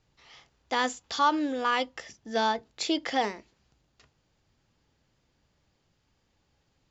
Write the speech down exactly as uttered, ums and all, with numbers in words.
Does Tom like the chicken?